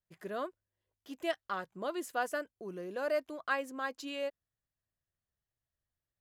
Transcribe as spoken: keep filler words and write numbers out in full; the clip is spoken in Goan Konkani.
विक्रम, कितें आत्मविस्वासान उलयलो रे तूं आयज माचयेर!